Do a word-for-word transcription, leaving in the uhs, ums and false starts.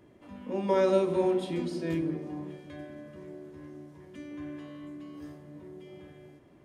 Oh my love, won't you sing?